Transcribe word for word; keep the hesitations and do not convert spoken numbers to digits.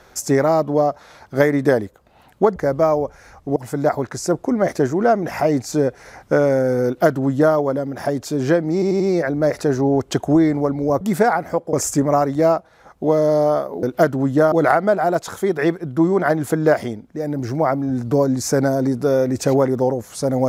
استيراد وغير ذلك، والكبا والفلاح والكساب كل ما يحتاجوا لا من حيث الأدوية ولا من حيث جميع ما يحتاجه التكوين والمواكبة، دفاع عن حقوق الاستمرارية والأدوية، والعمل على تخفيض عبء الديون عن الفلاحين، لأن مجموعة من السنة لتوالي ظروف سنوات